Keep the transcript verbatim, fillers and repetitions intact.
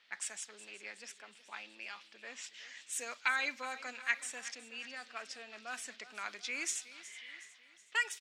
Accessible Media. Just come find me after this. So I work on access to media, culture, and immersive technologies. Thanks.